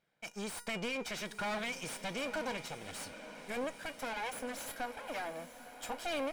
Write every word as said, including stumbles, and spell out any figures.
İstediğin çeşit kahveyi istediğin kadar içebilirsin. Günlük kırk taneye sınırsız kahve mi yani? Çok iyiymiş.